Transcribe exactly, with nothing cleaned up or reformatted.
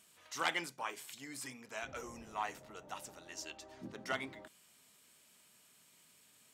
Dragons, by fusing their own lifeblood, that of a lizard, the dragon can